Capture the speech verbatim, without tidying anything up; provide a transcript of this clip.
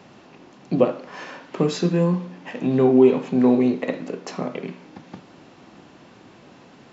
But Percival had no way of knowing at the time.